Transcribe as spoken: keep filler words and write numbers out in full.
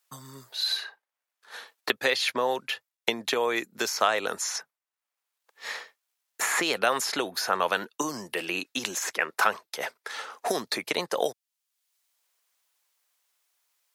Drums. Depeche Mode, Enjoy the Silence. Sedan slogs han av en underlig ilsken tanke. Hon tycker inte om